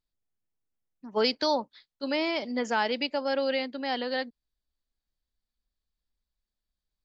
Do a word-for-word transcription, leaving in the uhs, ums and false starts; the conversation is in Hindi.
वही तो। तुम्हें नज़ारे भी कवर हो रहे हैं, तुम्हें अलग अलग।